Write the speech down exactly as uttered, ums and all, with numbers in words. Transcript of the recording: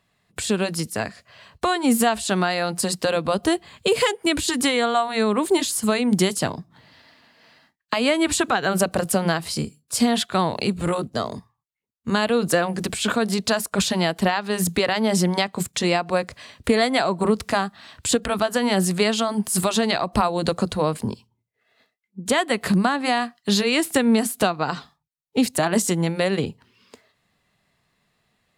przy rodzicach, bo oni zawsze mają coś do roboty i chętnie przydzielą ją również swoim dzieciom. A ja nie przepadam za pracą na wsi, ciężką i brudną. Marudzę, gdy przychodzi czas koszenia trawy, zbierania ziemniaków czy jabłek, pielenia ogródka, przyprowadzenia zwierząt, zwożenia opału do kotłowni. Dziadek mawia, że jestem miastowa i wcale się nie myli.